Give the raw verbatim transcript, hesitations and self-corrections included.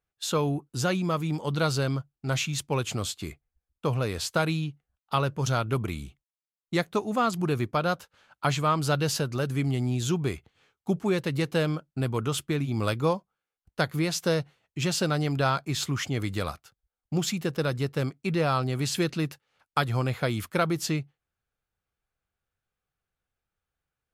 jsou zajímavým odrazem naší společnosti. Tohle je starý, ale pořád dobrý. Jak to u vás bude vypadat, až vám za deset let vymění zuby? Kupujete dětem nebo dospělým Lego? Tak vězte, že se na něm dá i slušně vydělat. Musíte teda dětem ideálně vysvětlit, ať ho nechají v krabici,